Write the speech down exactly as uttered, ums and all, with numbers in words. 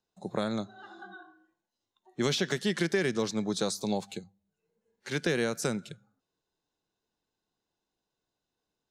правильно? И вообще, какие критерии должны быть остановки? Критерии оценки.